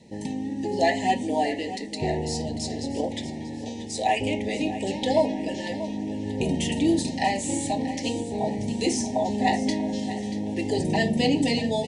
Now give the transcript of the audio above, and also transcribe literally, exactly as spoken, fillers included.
Because I had no identity, I was so-and-so's daughter. So I get very perturbed when I'm introduced as something of this or that, because I'm very, very more